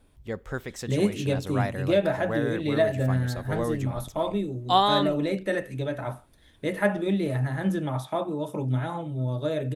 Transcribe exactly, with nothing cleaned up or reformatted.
your perfect لقيت situation as a إجابتين. writer, like إجابة حد where بيقول لي where لا would you ده find yourself, أنا or where would هنزل you مع want to be? أصحابي و... آه، um لو لقيت ثلاث إجابات عفوا. لقيت حد بيقول لي أنا هنزل مع أصحابي وأخرج معاهم وأغير